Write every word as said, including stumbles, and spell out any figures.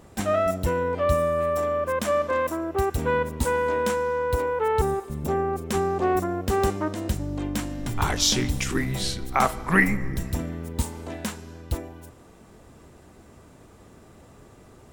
I see trees of green,